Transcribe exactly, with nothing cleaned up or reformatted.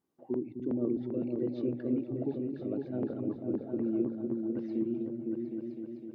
Amakuru ituma ruswa idacika ni uko abasanga amakuru kuri iyo dosiye